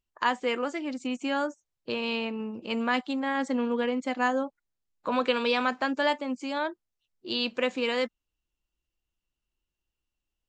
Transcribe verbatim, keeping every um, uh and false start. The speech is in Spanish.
hacer los ejercicios en en máquinas, en un lugar encerrado, como que no me llama tanto la atención y prefiero de